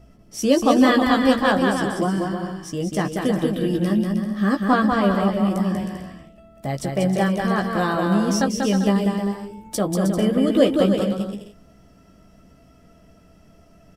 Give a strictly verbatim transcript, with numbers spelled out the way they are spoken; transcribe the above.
เสียงของนางทำให้ข้ารู้สึกว่าเสียงจากเครื่องดนตรีนั้นหาความไพเราะไม่ได้แต่จะเป็นดังข้ากล่าวนี้สักเพียงใดเจ้าเมืองไปรู้ด้วยตนเอง